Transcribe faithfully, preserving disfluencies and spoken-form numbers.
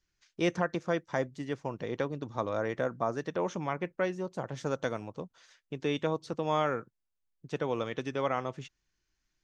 A thirty five five G যে ফোনটা, এটাও কিন্তু ভালো। আর এটার বাজেট, এটা অবশ্য মার্কেট প্রাইস হচ্ছে আঠাশ হাজার টাকার মতো, কিন্তু এইটা হচ্ছে তোমার, যেটা বললাম, এটা যদি আবার আনঅফিসিয়াল